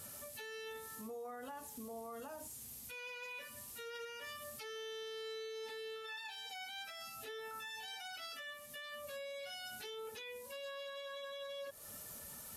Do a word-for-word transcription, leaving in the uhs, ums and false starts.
more or less, more or less.